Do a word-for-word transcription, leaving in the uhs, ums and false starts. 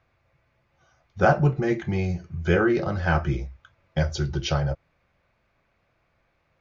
"That would make me very unhappy," answered the Chinaman.